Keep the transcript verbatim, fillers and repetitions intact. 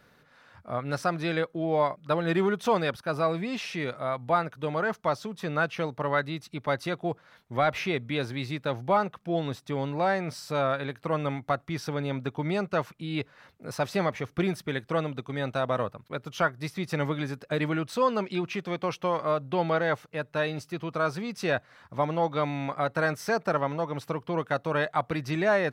На самом деле о довольно революционной, я бы сказал, вещи. Банк Дом эр эф, по сути, начал проводить ипотеку вообще без визита в банк, полностью онлайн, с электронным подписыванием документов и совсем вообще, в принципе, электронным документооборотом. Этот шаг действительно выглядит революционным, и учитывая то, что Дом эр эф — это институт развития, во многом трендсеттер, во многом структура, которая определяет